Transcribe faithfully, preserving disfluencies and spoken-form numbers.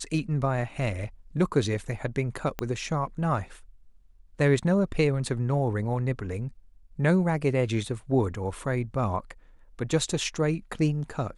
eaten by a hare look as if they had been cut with a sharp knife. There is no appearance of gnawing or nibbling, no ragged edges of wood or frayed bark, but just a straight, clean cut.